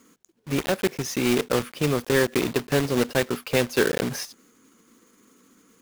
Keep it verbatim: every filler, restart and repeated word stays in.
The efficacy of chemotherapy depends on the type of cancer and the